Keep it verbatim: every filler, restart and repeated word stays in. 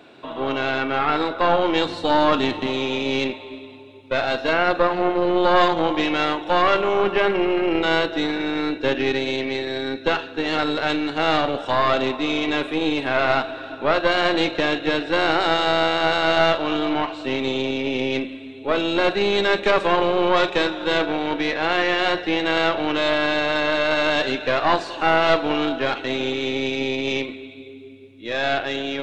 ربنا مع القوم الصالحين فأثابهم الله بما قالوا جنات تجري من تحتها الأنهار خالدين فيها وذلك جزاء المحسنين والذين كفروا وكذبوا بآياتنا أولئك أصحاب الجحيم. يا أيها